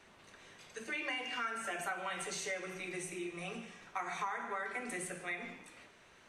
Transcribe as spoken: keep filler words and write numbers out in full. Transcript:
The three main concepts I wanted to share with you this evening are hard work and discipline,